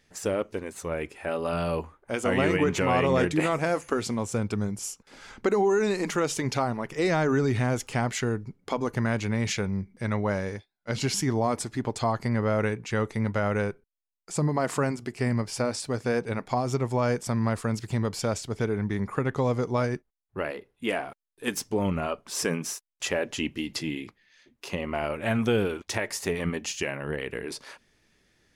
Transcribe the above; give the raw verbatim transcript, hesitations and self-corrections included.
up and it's like, hello. As a language model, I do day? not have personal sentiments. But we're in an interesting time. Like, A I really has captured public imagination in a way. I just see lots of people talking about it, joking about it. Some of my friends became obsessed with it in a positive light. Some of my friends became obsessed with it and being critical of it light. Right. Yeah. It's blown up since ChatGPT came out and the text to image generators.